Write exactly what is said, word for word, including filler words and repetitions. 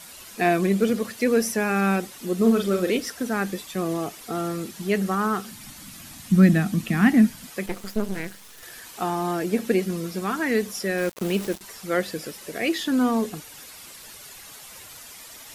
Е, Мені дуже би хотілося в одну важливу річ сказати, що е, є два види океарів, таких основних. Е, їх по-різному називають: committed versus aspirational.